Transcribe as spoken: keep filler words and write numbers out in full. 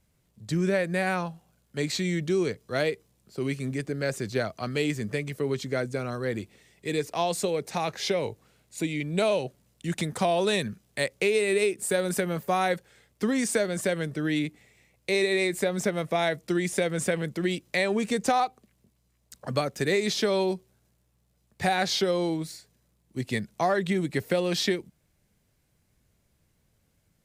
do that now. Make sure you do it, right? So we can get the message out. Amazing. Thank you for what you guys done already. It is also a talk show. So you know you can call in at eight eight eight, seven seven five, three seven seven three, eight eight eight, seven seven five, three seven seven three, and we can talk about today's show, past shows. We can argue, we can fellowship.